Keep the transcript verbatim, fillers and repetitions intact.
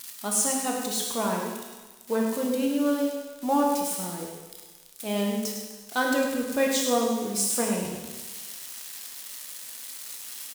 as I have described, were continually mortified and under perpetual restraint.